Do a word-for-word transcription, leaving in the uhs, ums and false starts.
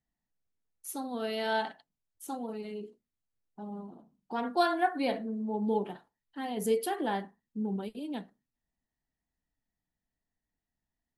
Xong rồi ờ, xong rồi ờ, quán quân rap Việt mùa một à, hay là giấy chót là mùa mấy ấy nhỉ?